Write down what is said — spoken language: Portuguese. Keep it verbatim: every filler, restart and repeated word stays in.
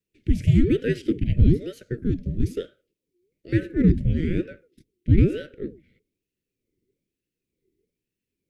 Pois que realmente eu acho que é perigoso nessa pergunta. Mas por outro lado, por exemplo,